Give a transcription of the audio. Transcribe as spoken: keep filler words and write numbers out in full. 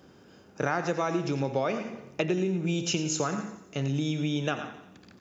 Rajabali Jumoboy, Adeline Wee Chin Suan and Lee Wee Nam.